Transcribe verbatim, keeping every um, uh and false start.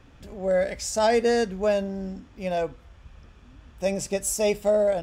we're excited when, you know, things get safer and